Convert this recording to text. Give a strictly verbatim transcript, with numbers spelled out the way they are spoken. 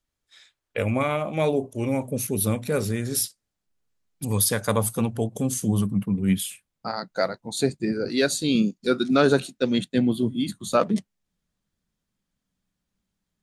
É uma, uma loucura, uma confusão que às vezes você acaba ficando um pouco confuso com tudo isso. Ah, cara, com certeza. E assim, eu- nós aqui também temos o risco, sabe?